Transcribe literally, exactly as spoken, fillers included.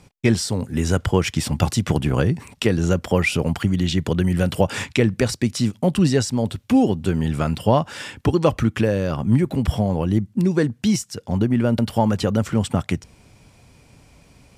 Quelles sont les approches qui sont parties pour durer? Quelles approches seront privilégiées pour deux mille vingt-trois? Quelles perspectives enthousiasmantes pour deux mille vingt-trois? Pour y voir plus clair, mieux comprendre les nouvelles pistes en deux mille vingt-trois en matière d'influence marketing,